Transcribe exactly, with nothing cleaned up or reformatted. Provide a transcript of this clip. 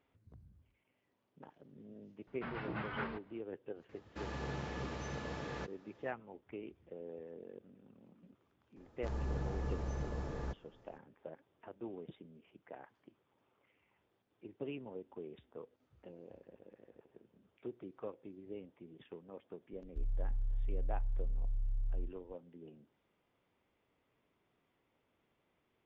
Ma, mh, dipende da cosa vuol dire perfezione. Eh, diciamo che eh, il termine perfezione in sostanza ha due significati. Il primo è questo: eh, tutti i corpi viventi sul nostro pianeta si adattano ai loro ambienti.